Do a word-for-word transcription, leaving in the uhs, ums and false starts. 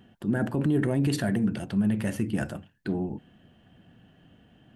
तो मैं आपको अपनी ड्राइंग की स्टार्टिंग बताता हूँ मैंने कैसे किया था। तो